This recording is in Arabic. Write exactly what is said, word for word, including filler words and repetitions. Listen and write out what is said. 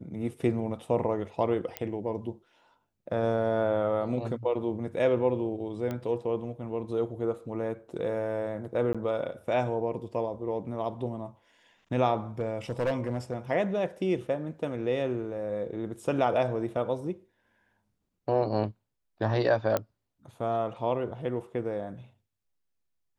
نجيب فيلم ونتفرج، الحوار يبقى حلو برضو. آه ممكن مم. برضو بنتقابل برضو زي ما انت قلت، برضو ممكن برضو زيكم كده في مولات، آه نتقابل بقى في قهوة برضو طبعا، بنقعد نلعب دومنا، نلعب آه، شطرنج مثلا، حاجات بقى كتير فاهم انت من اللي هي ال- اللي بتسلي على القهوة دي، فاهم قصدي؟ مم. دي حقيقة فعلا. فالحوار يبقى حلو في كده يعني.